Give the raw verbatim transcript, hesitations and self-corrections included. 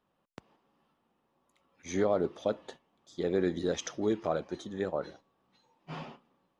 Jura le prote, qui avait le visage troué par la petite vérole.